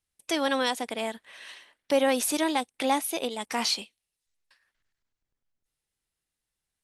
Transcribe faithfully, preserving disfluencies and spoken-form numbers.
Esto igual no me vas a creer, pero hicieron la clase en la calle.